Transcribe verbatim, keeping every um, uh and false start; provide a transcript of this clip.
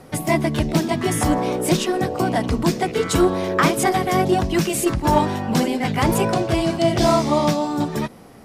Strada che porta più a sud, se c'è una coda tu buttati giù, alza la radio più che si può, buone vacanze con te io verrò.